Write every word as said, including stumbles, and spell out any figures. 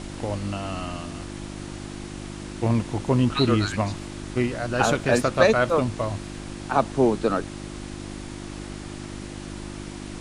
con, con, con il turismo. Qui adesso al, che è stato aperto un po'. Appunto, no.